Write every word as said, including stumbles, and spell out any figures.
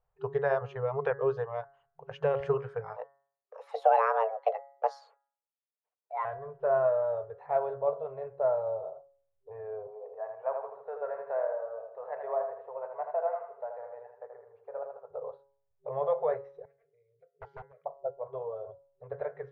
وكده مش هيبقى متعب قوي زي ما اشتغل شغل في العمل في سوق العمل وكده. بس يعني انت بتحاول برضو ان انت آه، يعني لو كنت تقدر انت تخلي وقت لشغلك مثلا كنت هتعملها، لكن مش كده بس في الدراسة. الموضوع كويس يعني، بس محتاج برضو آه، انت تركز